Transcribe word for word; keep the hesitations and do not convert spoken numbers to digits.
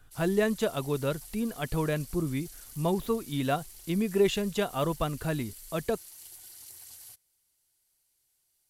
हल्ल्यांच्या अगोदर तीन आठवड्यांपूर्वी मौसौईला इमिग्रेशनच्या आरोपांखाली अटक